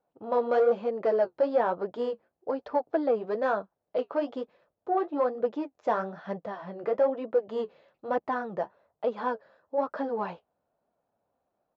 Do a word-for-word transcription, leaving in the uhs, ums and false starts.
ꯃꯃꯜ ꯍꯦꯟꯒꯠꯂꯛꯄ ꯌꯥꯕꯒꯤ ꯑꯣꯏꯊꯣꯛꯄ ꯂꯩꯕꯅ ꯑꯩꯈꯣꯏꯒꯤ ꯄꯣꯠ ꯌꯣꯟꯕꯒꯤ ꯆꯥꯡ ꯍꯟꯊꯍꯟꯒꯗꯧꯔꯤꯕꯒꯤ ꯃꯇꯥꯡꯗ ꯑꯩꯍꯥꯛ ꯋꯥꯈꯜ ꯋꯥꯏ ꯫